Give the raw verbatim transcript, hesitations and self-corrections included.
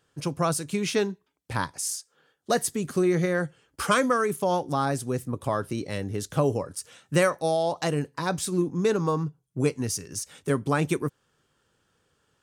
Potential prosecution? Pass. Let's be clear here. Primary fault lies with McCarthy and his cohorts. They're all, at an absolute minimum, witnesses. Their blanket